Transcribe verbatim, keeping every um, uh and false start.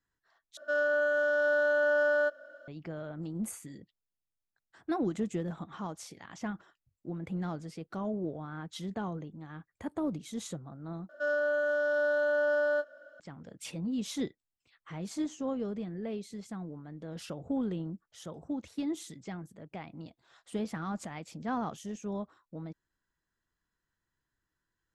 的一个名词。那我就觉得很好奇啦，像我们听到的这些高我啊、指导灵啊，它到底是什么呢？讲的潜意识，还是说有点类似像我们的守护灵、守护天使这样子的概念？所以想要来请教老师说，我们